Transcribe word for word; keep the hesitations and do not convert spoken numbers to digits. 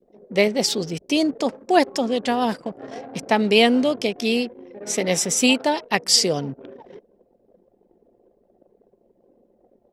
desde sus distintos puestos de trabajo, están viendo que aquí se necesita acción.